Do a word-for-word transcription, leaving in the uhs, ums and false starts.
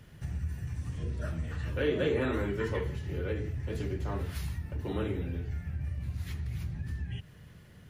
They they animated this whole shit. Yeah, they they took the time. They put money into this.